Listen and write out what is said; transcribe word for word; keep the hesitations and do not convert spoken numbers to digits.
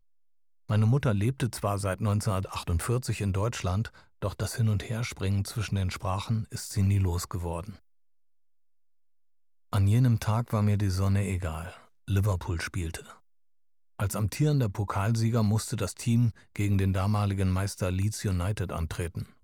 Meine Mutter lebte zwar seit neunzehnhundertachtundvierzig in Deutschland, doch das Hin- und Herspringen zwischen den Sprachen ist sie nie losgeworden. An jenem Tag war mir die Sonne egal. Liverpool spielte. Als amtierender Pokalsieger musste das Team gegen den damaligen Meister Leeds United antreten.